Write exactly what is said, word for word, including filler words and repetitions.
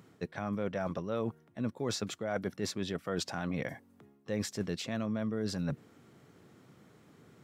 the convo down below, and of course subscribe if this was your first time here. Thanks to the channel members and the